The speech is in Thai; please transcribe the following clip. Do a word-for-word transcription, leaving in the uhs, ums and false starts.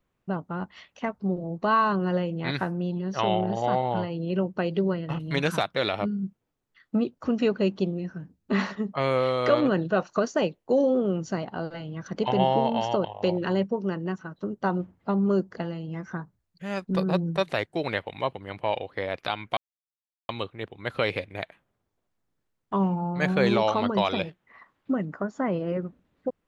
แบบว่าแคบหมูบ้างอะไรอย่างอืเงี้ยมค่ะมีเนื้ออ๋อทรงเนื้อสัตว์อะไรอย่างงี้ลงไปด้วยอะไรอย่างเงี้ยค่ะมีเนื้อสัตว์ด้วยเหรอครับอืมมิคุณฟิลเคยกินไหมคะ เ ก็ออเหมือนแบบเขาใส่กุ้งใส่อะไรอย่างเงี้ยค่ะที่อ๋อเป็นกุ้งอ๋ออ๋อ สดเป็นอะไรพวกนั้นนะคะต้มตำปลาหมึกอะไรอย่างเงี้ยค่ะถ้าอืมถ้าถ้าใส่กุ้งเนี่ยผมว่าผมยังพอโอเคจำปลาหมึกนี่ผมไม่เคยเห็นนะอ๋อไม่เคยลองเขาเหมือนใส่มาก่อนเลยเหมือนเขาใส่